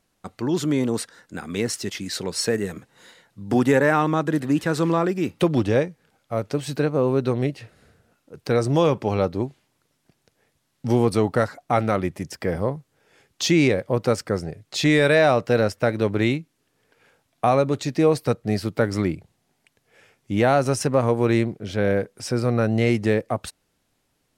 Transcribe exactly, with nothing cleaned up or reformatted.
a plus mínus na mieste číslo sedem. Bude Real Madrid víťazom La Ligy? To bude. A to si treba uvedomiť, teraz z môjho pohľadu, v úvodzovkách analytického, či je, otázka znie, či je Real teraz tak dobrý, alebo či tí ostatní sú tak zlí. Ja za seba hovorím, že sezóna nejde abs-